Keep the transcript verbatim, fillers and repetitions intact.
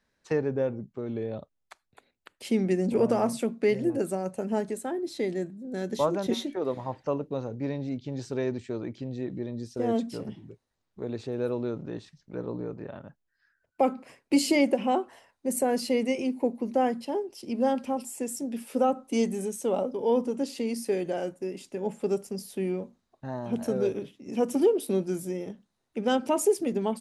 seyrederdik böyle ya. Kim birinci? O da az Vallahi çok belli de bilmiyorum. zaten. Herkes aynı şeyleri dinlerdi. Şimdi Bazen çeşit değişiyordu ama haftalık mesela birinci ikinci sıraya düşüyordu. İkinci birinci sıraya çıkıyordu gerçi. gibi. Böyle şeyler oluyordu, değişiklikler oluyordu yani. Bak bir şey daha. Mesela şeyde ilkokuldayken İbrahim Tatlıses'in bir Fırat diye dizisi vardı. Orada da şeyi söylerdi. İşte o Fırat'ın suyu. Ha, evet. Hatırlıyor, hatırlıyor musun o diziyi? İbrahim Tatlıses miydi?